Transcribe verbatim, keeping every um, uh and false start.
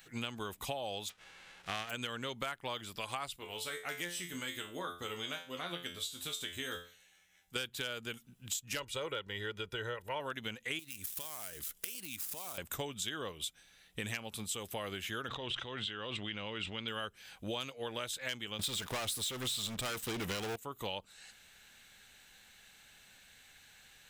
number of calls, uh, and there are no backlogs at the hospitals, I, I guess you can make it work. But I mean, when I look at the statistic here, that uh, that jumps out at me here, that there have already been eighty-five, eighty-five code zeros in Hamilton so far this year. And of course, code zeros, we know, is when there are one or less ambulances across the service's entire fleet available for call.